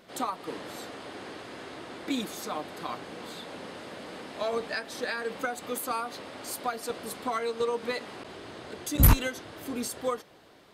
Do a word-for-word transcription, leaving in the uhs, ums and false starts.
tacos. Beef soft tacos. All with extra added fresco sauce. Spice up this party a little bit. Two liters, Foodie Sports.